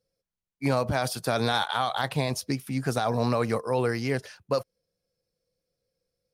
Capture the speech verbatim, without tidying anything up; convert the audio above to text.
you know, Pastor Todd, and I, I, I can't speak for you because I don't know your earlier years, but